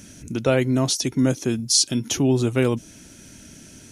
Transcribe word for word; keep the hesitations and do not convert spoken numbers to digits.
The diagnostic methods and tools available